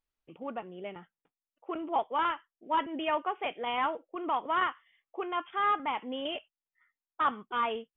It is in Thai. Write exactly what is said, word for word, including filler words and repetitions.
พูดแบบนี้เลยนะคุณบอกว่าวันเดียวก็เสร็จแล้วคุณบอกว่าคุณภาพแบบนี้ต่ำไป